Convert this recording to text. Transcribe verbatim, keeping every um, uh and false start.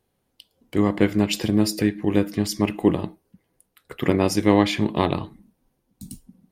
"Była pewna czternasto i półletnia smarkula, która nazywała się Ala."